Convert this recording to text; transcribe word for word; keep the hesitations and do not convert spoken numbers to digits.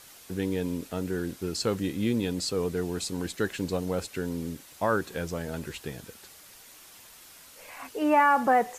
living in under the Soviet Union, so there were some restrictions on Western art, as I understand it. Yeah, but